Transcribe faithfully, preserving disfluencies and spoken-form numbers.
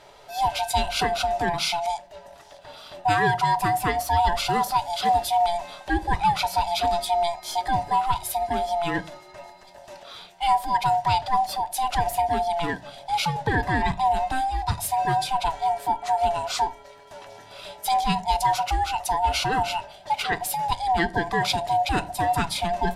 一时间上升到了十例。北澳洲将向所有十二岁以上的居民，包括六十岁以上的居民提供辉瑞新冠疫苗。孕妇长辈敦促接种新冠疫苗，医生报告了令人担忧的新冠确诊孕妇入院人数。今天，也就是周日九月十二日，一场新的疫苗广告闪电战将在全国